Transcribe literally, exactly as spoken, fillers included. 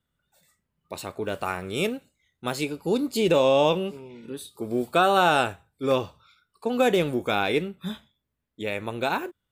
Pas aku datangin masih kekunci dong. Hmm. Terus aku buka lah. Loh, kok nggak ada yang bukain? Hah? Ya emang nggak ada.